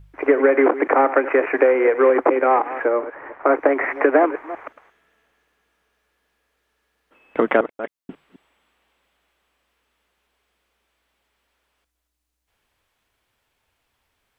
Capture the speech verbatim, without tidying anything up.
to get ready with the conference yesterday, it really paid off. So uh, thanks to them. Can we come back?